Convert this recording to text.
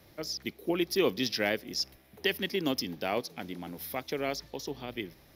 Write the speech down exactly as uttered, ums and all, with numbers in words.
The quality of this drive is definitely not in doubt, and the manufacturers also have a